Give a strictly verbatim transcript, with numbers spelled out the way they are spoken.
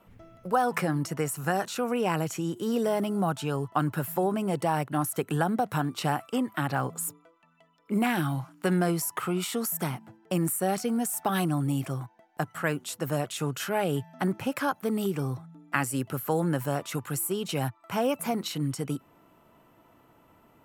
Welcome to this virtual reality e-learning module on performing a diagnostic lumbar puncture in adults. Now, the most crucial step, inserting the spinal needle. Approach the virtual tray and pick up the needle. As you perform the virtual procedure, pay attention to the